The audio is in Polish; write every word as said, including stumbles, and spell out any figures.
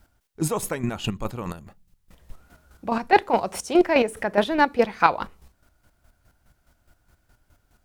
Zostań naszym patronem. Bohaterką odcinka jest Katarzyna Pierchała.